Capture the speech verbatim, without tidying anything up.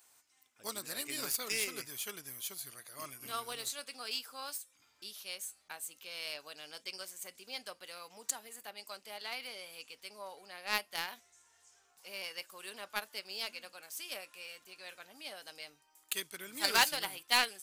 Bueno, tenés miedo, ¿sabes? Yo le tengo, yo le tengo, yo soy recagón. No, tengo bueno, yo no tengo hijos, hijes, así que, bueno, no tengo ese sentimiento, pero muchas veces también conté al aire desde que tengo una gata, eh, descubrí una parte mía que no conocía, que tiene que ver con el miedo también. ¿Qué? Pero el miedo salvando las distancias,